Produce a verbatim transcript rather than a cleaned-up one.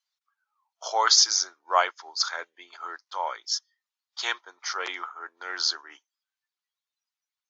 Horses and rifles had been her toys, camp and trail her nursery.